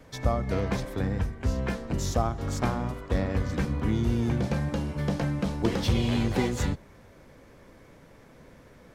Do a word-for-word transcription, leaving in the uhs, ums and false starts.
Stardust flags and socks half dazzling green. With Jeeves